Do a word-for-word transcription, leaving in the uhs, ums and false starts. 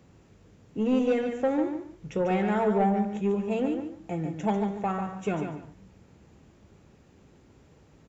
Li Lianfeng, Joanna Wong Kiu Heng, and Tong Fa Cheong.